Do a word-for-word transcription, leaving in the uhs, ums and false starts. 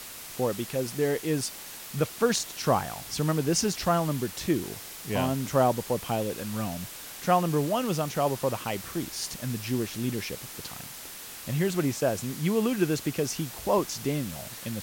for it, because there is the first trial. So remember, this is trial number two yeah. on trial before Pilate in Rome. Trial number one was on trial before the high priest and the Jewish leadership at the time. And here's what he says. And you alluded to this because he quotes Daniel in the